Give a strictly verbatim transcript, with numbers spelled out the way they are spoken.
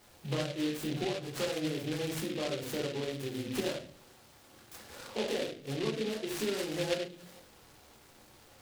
But it's important to train as many seat by the set of blades as you can. Okay, and looking at the steering head,